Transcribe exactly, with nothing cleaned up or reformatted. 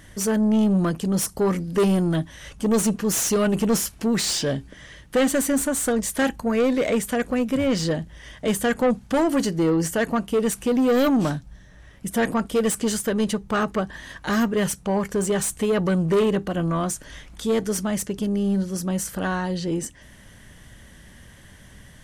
nos anima, que nos coordena, que nos impulsiona, que nos puxa. Então essa sensação de estar com Ele é estar com a igreja, é estar com o povo de Deus, estar com aqueles que Ele ama, estar com aqueles que justamente o Papa abre as portas e hasteia a bandeira para nós, que é dos mais pequeninos, dos mais frágeis.